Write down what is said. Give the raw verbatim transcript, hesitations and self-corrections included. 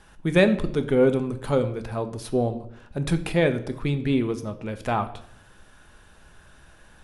We then put the gird on the comb that held the swarm, and took care that the queen bee was not left out.